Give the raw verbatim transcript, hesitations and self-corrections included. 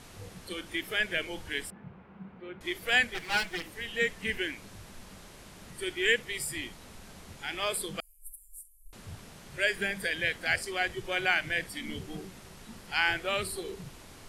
to defend democracy, to defend the mandate freely given to the A P C and also by President-elect Asiwaju Bola Ahmed Tinubu, and also